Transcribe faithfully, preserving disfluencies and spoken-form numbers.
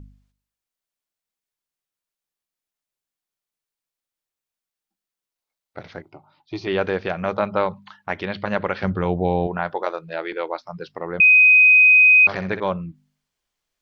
Perfecto. Sí, sí, ya te decía, no tanto. Aquí en España, por ejemplo, hubo una época donde ha habido bastantes problemas. Gente con